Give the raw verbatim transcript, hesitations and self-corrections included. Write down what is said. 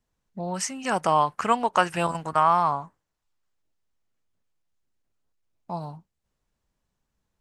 오, 신기하다. 그런 것까지 배우는구나. 어,